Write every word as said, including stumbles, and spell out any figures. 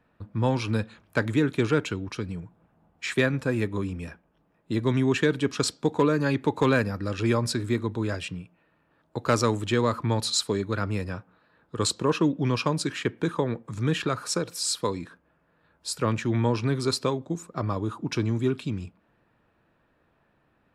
możny, tak wielkie rzeczy uczynił. Święte Jego imię. Jego miłosierdzie przez pokolenia i pokolenia dla żyjących w Jego bojaźni. Okazał w dziełach moc swojego ramienia. Rozproszył unoszących się pychą w myślach serc swoich. Strącił możnych ze stołków, a małych uczynił wielkimi.